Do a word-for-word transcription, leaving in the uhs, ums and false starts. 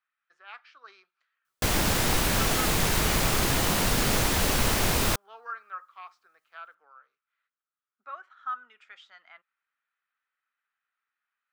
is actually lowering their cost in the category. Both Hum Nutrition and